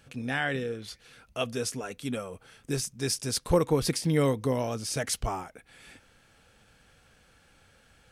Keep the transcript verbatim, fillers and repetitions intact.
narratives of this, like, you know, this this this quote unquote sixteen year old girl as a sex pot.